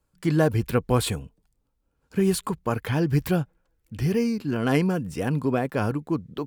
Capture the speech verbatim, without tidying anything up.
किल्लाभित्र पस्यौँ र यसको पर्खालभित्र धेरै लडाइँमा ज्यान गुमाएकाहरूको